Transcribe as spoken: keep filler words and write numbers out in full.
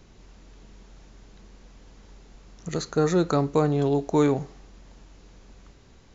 расскажи о компании лукойл